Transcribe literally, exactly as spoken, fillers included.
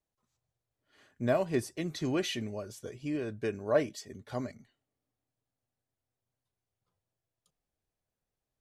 Now his intuition was that he had been right in coming.